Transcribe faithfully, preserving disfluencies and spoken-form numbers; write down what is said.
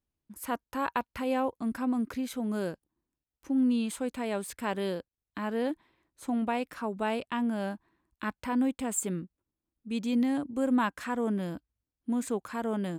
सातथा आठथायाव ओंखाम ओंख्रि सङो, फुंनि सयथायाव सिखारो आरो संबाय खावबाय आङो आठथा नयथासिम, बिदिनो बोरमा खार'नो, मोसौ खार'नो।